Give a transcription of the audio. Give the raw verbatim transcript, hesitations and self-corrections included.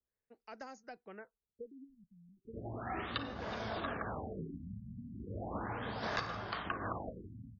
අදහස් දක්වන